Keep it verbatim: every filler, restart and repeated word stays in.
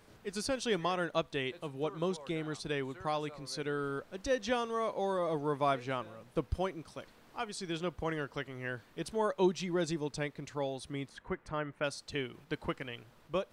It's essentially a modern update of what most gamers today would probably consider a dead genre or a revived genre, the point and click. Obviously, there's no pointing or clicking here. It's more O G Resident Evil tank controls meets Quick Time Fest two, The Quickening. But